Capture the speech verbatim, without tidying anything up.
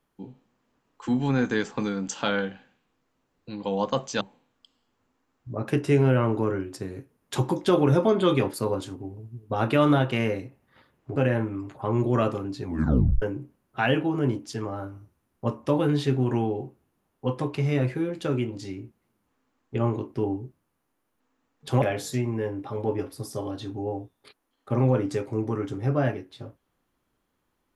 그 부분에 대해서는 잘 뭔가 와닿지 않... 마케팅을 한 거를 이제 적극적으로 해본 적이 없어가지고 막연하게 인스타그램 광고라든지 뭐 이런 거는 알고는 있지만 어떤 식으로 어떻게 해야 효율적인지 이런 것도 정확히 알 수 있는 방법이 없었어가지고 그런 걸 이제 공부를 좀 해봐야겠죠.